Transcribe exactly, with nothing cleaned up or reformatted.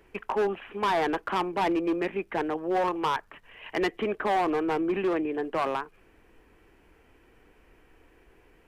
iko smaya na kampani ni Amerika na Walmart na tinka ono na milioni na dola